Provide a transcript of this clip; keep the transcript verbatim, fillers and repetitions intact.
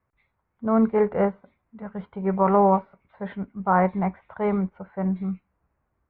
Nun gilt es, die richtige Balance zwischen beiden Extremen zu finden.